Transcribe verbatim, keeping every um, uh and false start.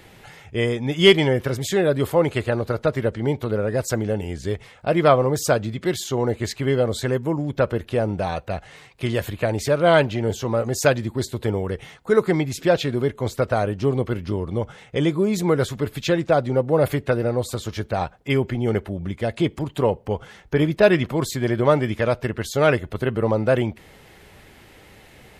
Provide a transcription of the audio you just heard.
Eh, ieri nelle trasmissioni radiofoniche che hanno trattato il rapimento della ragazza milanese arrivavano messaggi di persone che scrivevano se l'è voluta perché è andata, che gli africani si arrangino, insomma messaggi di questo tenore. Quello che mi dispiace di dover constatare giorno per giorno è l'egoismo e la superficialità di una buona fetta della nostra società e opinione pubblica che purtroppo, per evitare di porsi delle domande di carattere personale che potrebbero mandare in